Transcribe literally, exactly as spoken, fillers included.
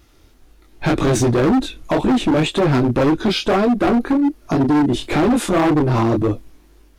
Herr Präsident, auch ich möchte Herrn Bolkestein danken, an den ich keine Fragen habe.